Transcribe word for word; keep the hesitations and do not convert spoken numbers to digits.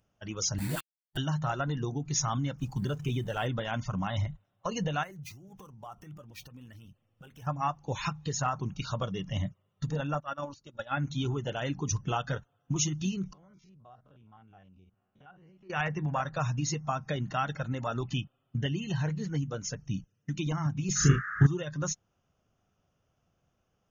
अलैहि वसल्लम। अल्लाह ताला ने लोगों के सामने अपनी कुदरत के ये दलाइल बयान फरमाए हैं, और ये दलाइल झूठ और बातिल पर मुश्तमिल नहीं, बल्कि हम आपको हक के साथ उनकी खबर देते हैं। तो फिर अल्लाह ताला और उसके बयान किए हुए दलाइल को झुटलाकर मुशरिकीन कौन सी बात पर ईमान लाएंगे? याद रहे कि आयत मुबारका हदीस पाक का इनकार करने वालों की दलील हरगिज नहीं बन सकती, क्योंकि यहाँ हदीस से हुजूर अक़दस